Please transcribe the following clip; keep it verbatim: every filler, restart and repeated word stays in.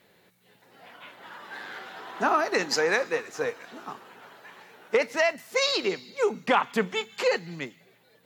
No, I didn't say that, did it? Say it. No. It said feed him. You got to be kidding me.